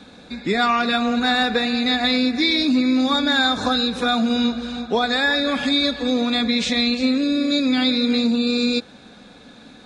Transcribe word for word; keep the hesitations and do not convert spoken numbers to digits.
يعلم ما بين أيديهم وما خلفهم ولا يحيطون بشيء من علمه